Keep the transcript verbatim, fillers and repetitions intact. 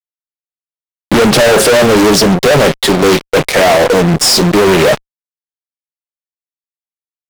The entire family is endemic to Lake Baikal in Siberia.